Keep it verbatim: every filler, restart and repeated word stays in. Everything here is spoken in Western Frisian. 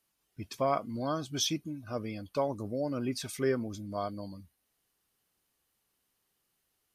By twa moarnsbesiten ha wy in tal gewoane lytse flearmûzen waarnommen.